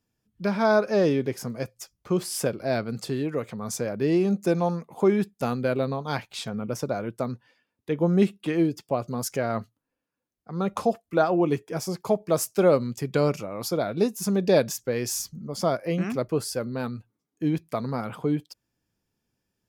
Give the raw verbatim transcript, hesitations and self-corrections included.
det här är ju liksom ett pusseläventyr då kan man säga. Det är ju inte någon skjutande eller någon action eller sådär, utan det går mycket ut på att man ska ja, men koppla olika, alltså koppla ström till dörrar och sådär. Lite som i Dead Space, så här enkla mm. pussel men utan de här skjut.